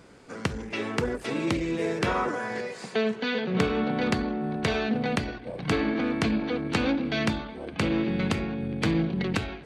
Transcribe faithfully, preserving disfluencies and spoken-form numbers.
We're feeling alright.